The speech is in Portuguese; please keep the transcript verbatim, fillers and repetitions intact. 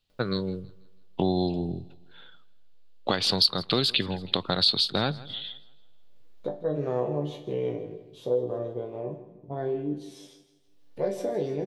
No, o, quais são os cantores que vão tocar na sua cidade? Cara, não, acho que isso aí vai ainda não. Mas vai sair, né?